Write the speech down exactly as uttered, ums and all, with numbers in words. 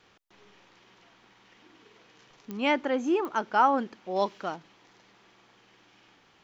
неотразим аккаунт okko